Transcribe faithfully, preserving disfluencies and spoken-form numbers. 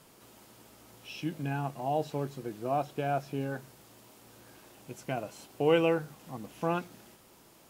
shooting out all sorts of exhaust gas here. It's got a spoiler on the front